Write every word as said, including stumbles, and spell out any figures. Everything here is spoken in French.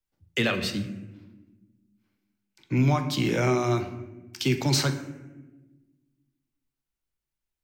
Et la Russie? Moi qui, euh, qui est consacré